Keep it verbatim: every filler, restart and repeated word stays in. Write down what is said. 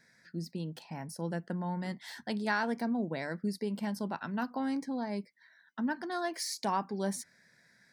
who's being canceled at the moment. Like, yeah, like I'm aware of who's being canceled, but I'm not going to like, I'm not going to like stop listening